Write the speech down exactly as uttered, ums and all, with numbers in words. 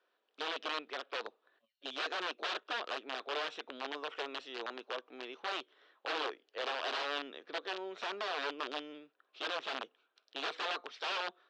yo le quería limpiar todo. Y llega a mi cuarto, me acuerdo hace como unos dos, tres meses llegó a mi cuarto y me dijo, oye, oye, era, era un, creo que era un Sunday o un, un Hero Sunday. Y yo estaba acostado,